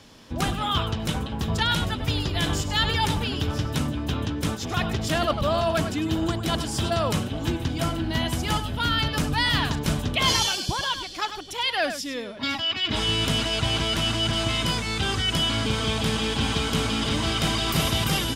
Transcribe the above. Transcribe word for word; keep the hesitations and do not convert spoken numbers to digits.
With rock, top the beat and stab your feet. Strike the cello bow and do it not too slow. Leave your nest, you'll find the best. Get up and put off your couch potato shoes.